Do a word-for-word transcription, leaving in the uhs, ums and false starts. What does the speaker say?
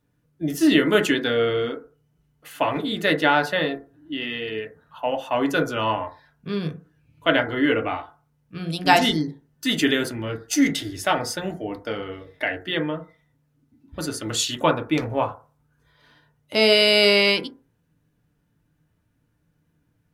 你自己有没有觉得防疫在家现在也好好一阵子了哦？嗯，快两个月了吧？嗯，应该是。自己自己觉得有什么具体上生活的改变吗？或者什么习惯的变化？诶。